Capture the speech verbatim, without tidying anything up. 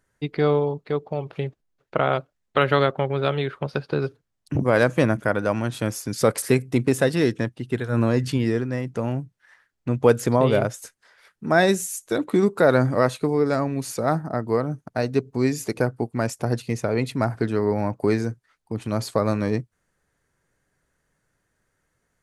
E que eu, que eu compre pra, pra jogar com alguns amigos, com certeza. Vale a pena, cara, dar uma chance. Só que você tem que pensar direito, né? Porque querendo ou não é dinheiro, né? Então não pode ser mal Sim. gasto. Mas tranquilo, cara. Eu acho que eu vou lá almoçar agora. Aí depois, daqui a pouco, mais tarde, quem sabe, a gente marca de jogar alguma coisa. Continuar se falando aí.